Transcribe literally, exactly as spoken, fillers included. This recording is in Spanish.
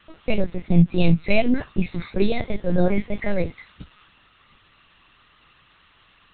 pero se sentía enferma y sufría de dolores de cabeza.